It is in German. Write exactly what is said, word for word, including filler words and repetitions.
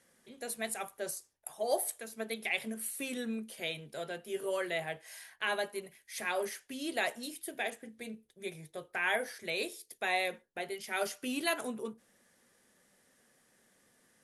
dass man jetzt auf das hofft, dass man den gleichen Film kennt oder die Rolle halt. Aber den Schauspieler, ich zum Beispiel bin wirklich total schlecht bei, bei den Schauspielern und, und